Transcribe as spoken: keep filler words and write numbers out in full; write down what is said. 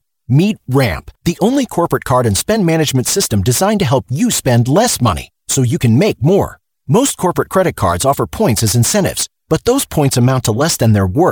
Meet Ramp, the only corporate card and spend management system designed to help you spend less money so you can make more. Most corporate credit cards offer points as incentives, but those points amount to less than their worth.